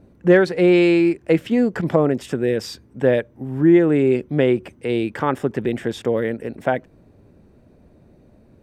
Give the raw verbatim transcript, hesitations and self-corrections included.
there's a a few components to this that really make a conflict of interest story. And in fact,